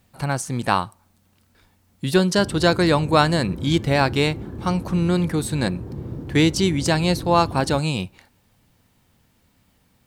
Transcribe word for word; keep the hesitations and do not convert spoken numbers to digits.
나타났습니다. 유전자 조작을 연구하는 이 대학의 황쿤룬 교수는 돼지 위장의 소화 과정이